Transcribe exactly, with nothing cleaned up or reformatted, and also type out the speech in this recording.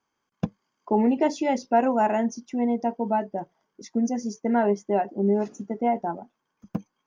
Komunikazioa esparru garrantzitsuenetako bat da, hezkuntza sistema beste bat, unibertsitatea eta abar.